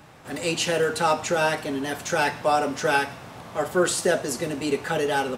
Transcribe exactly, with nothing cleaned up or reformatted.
an H header top track and an F track bottom track. Our first step is going to be to cut it out of the